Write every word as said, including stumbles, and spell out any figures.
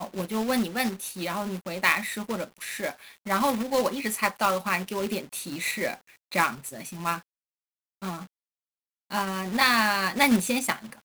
我就问你问题，然后你回答是或者不是，然后如果我一直猜不到的话，你给我一点提示，这样子行吗？嗯，呃，那那你先想一个。